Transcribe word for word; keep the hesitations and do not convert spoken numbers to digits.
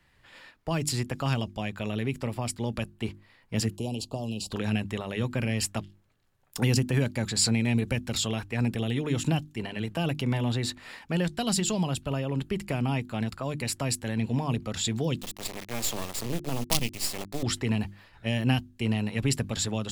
Paitsi sitten kahdella paikalla, eli Viktor Fasth lopetti ja sitten Janis Kalnins tuli hänen tilalle Jokereista. Ja sitten hyökkäyksessä niin Emil Pettersson lähti hänen tilalle Julius Nättinen. Eli täälläkin meillä on siis, meillä ei ole tällaisia suomalaispelaajia ollut nyt pitkään aikaan, jotka oikeasti taistelee niin kuin maalipörssin voitosta siellä P S O:ssa. Nyt meillä on parikin siellä, Puustinen, Nättinen ja pistepörssin voitosta